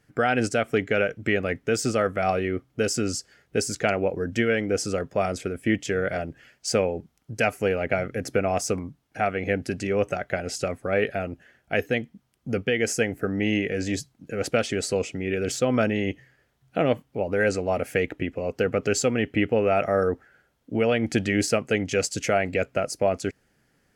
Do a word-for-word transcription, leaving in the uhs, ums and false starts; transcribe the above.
Brandon's definitely good at being like, this is our value. This is, this is kind of what we're doing. This is our plans for the future. And so definitely like I've, it's been awesome having him to deal with that kind of stuff. Right. And I think the biggest thing for me is you, especially with social media, there's so many, I don't know, well, there is a lot of fake people out there, but there's so many people that are willing to do something just to try and get that sponsor.